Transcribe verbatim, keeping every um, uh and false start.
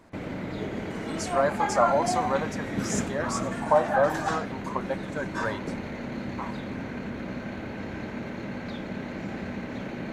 These rifles are also relatively scarce and quite valuable in collector grade.